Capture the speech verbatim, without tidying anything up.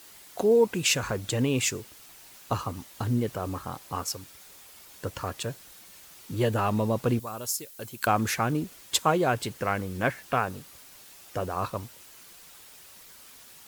कोटिशः जनेषु अहम् अन्यतमः आसम्, तथा च यदा मम परिवारस्य अधिकांशानि छायाचित्राणि नष्टानि तदाहं